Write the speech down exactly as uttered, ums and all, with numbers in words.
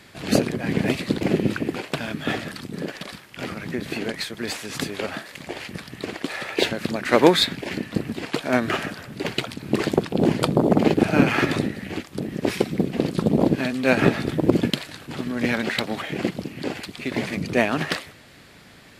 absolute agony. Um, I've got a good few extra blisters to uh, show for my troubles. Um, uh, and uh, I'm really having trouble keeping things down.